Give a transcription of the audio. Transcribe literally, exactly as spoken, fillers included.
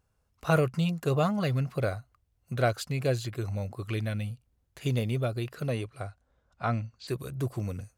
भारतनि गोबां लाइमोनफोरा ड्राग्सनि गाज्रि गोहोमाव गोग्लैनानै थैनायनि बागै खोनायोब्ला आं जोबोद दुखु मोनो।